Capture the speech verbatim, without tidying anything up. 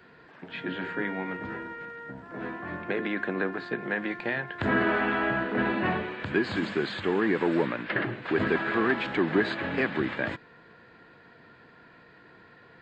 She's a free woman. Maybe you can live with it, maybe you can't. This is the story of a woman with the courage to risk everything